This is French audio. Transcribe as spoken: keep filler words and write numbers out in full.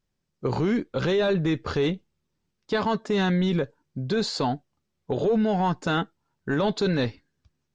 Rue Réal des Prés, quarante et un mille deux cents Romorantin-Lanthenay